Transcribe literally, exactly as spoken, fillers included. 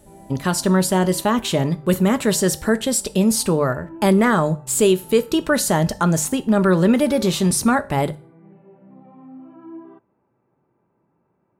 and customer satisfaction with mattresses purchased in-store. And now, save fifty percent on the Sleep Number limited edition smart bed